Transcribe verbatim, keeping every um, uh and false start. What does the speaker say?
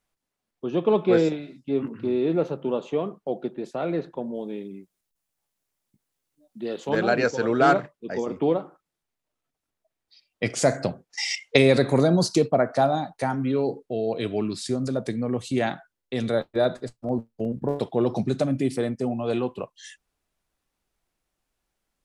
Pues yo creo que, pues, que, que es la saturación o que te sales como de, de zona, del área de celular. De cobertura. Sí. Exacto. Eh, recordemos que para cada cambio o evolución de la tecnología, en realidad estamos con un protocolo completamente diferente uno del otro.